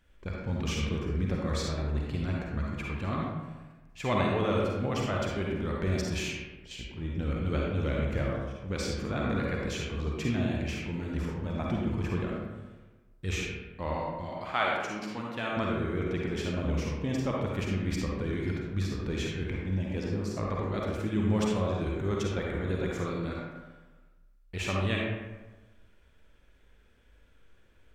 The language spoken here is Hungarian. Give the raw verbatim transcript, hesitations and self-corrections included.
Tehát pontosan tudod, hogy mit akarsz árulni kinek, meg hogy hogyan. És van egy oldal, hogy most már csak ötjük a pénzt, és, és akkor így növel, növel, növelni kell. Veszünk fel embereket, és akkor azok csinálják, és akkor menni fog, mert már tudjuk, hogy hogyan. És a, a hype csúcspontján nagyon jó értékelésen nagyon sok pénzt kaptak, és még biztatta őket, biztatta is őket mindenki ezért a startupokat, hogy figyelj, most van az idő, költsetek, vegyetek fel, mert... És ami ilyen